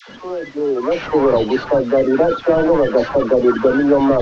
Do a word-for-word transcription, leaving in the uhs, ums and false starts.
bashobora gusagarira cyangwa bagasagarirwa n'iyo mpamvu